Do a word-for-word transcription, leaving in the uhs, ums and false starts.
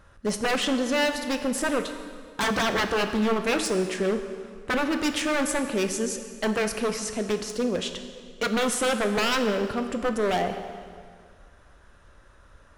This notion deserves to be considered. I doubt whether it be universally true, but it would be true in some cases, and those cases can be distinguished. It may save a long and uncomfortable delay.